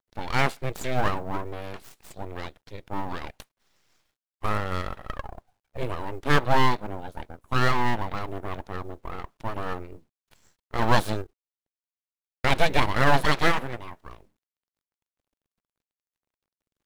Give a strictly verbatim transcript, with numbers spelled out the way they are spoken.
So ask me to a romance, some like people like, uh, you know, in public, when it was like a crowd, I don't know what I'm about, but, um, I wasn't, I think I was, I was talking about, bro.